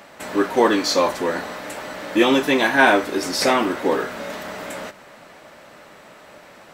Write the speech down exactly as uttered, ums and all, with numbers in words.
recording software. The only thing I have is the sound recorder.